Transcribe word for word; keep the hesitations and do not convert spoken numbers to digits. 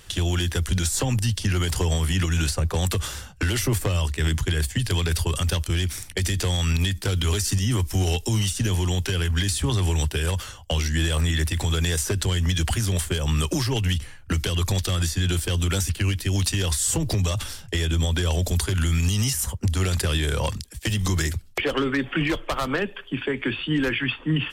qui roulait à plus de cent dix kilomètres heure en ville au lieu de cinquante. Le chauffard qui avait pris la fuite avant d'être interpellé était en état de récidive pour homicide involontaire et blessures involontaires. En juillet dernier, il a été condamné à sept ans et demi de prison ferme. Aujourd'hui, le père de Quentin a décidé de faire de l'insécurité routière son combat et a demandé à rencontrer le ministre de l'Intérieur, Philippe Gobet. J'ai relevé plusieurs paramètres qui fait que si la justice